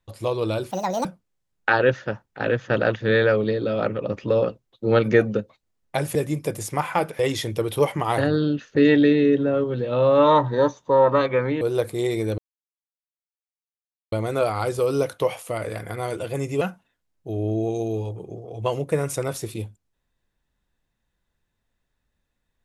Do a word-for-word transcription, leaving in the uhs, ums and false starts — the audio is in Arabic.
اطلال ولا الف ليله وليله؟ عارفها عارفها الألف ليلة وليلة، وعارف الأطلال، جمال جدا. الف ليله دي انت تسمعها تعيش، انت بتروح معاهم. ألف ليلة وليلة، آه يا اسطى، لا جميل. بقول لك ايه ده، بامانه عايز اقول لك تحفه يعني، انا الاغاني دي بقى و- وممكن انسى نفسي فيها.